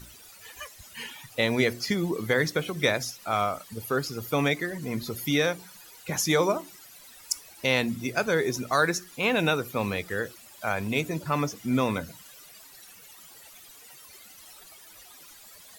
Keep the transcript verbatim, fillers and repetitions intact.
And we have two very special guests. Uh, the first is a filmmaker named Sofia Cacciola. And the other is an artist and another filmmaker, uh, Nathan Thomas Milner.